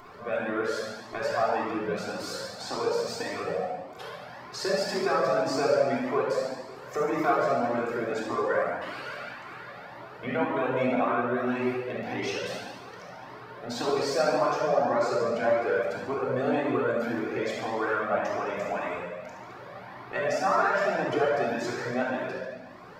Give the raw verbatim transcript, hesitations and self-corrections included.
vendors as how they do business so it's sustainable. Since two thousand seven, we've put thirty thousand women through this program. You don't know me, but I'm really impatient. And so we set a much more aggressive objective to put a million women through the PACE program by twenty twenty. And it's not actually an objective, it's a commitment.